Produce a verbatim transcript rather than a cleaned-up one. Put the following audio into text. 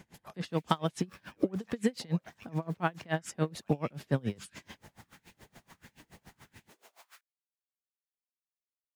official policy or the position of our podcast host or affiliates.